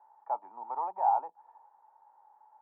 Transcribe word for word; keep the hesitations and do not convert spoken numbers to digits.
caso il numero legale,